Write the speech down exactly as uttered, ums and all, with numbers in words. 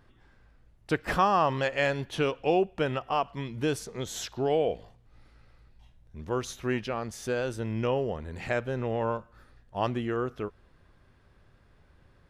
to come and to open up this scroll. In verse three, John says, and no one in heaven or on the earth or